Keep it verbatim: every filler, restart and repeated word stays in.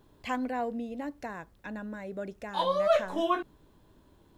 ทางเรามีหน้ากากอนามัยบริการนะคะ